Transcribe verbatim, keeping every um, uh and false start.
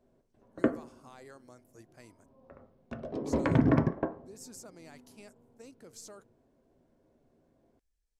you have a higher monthly payment. So this is something I can't think of circ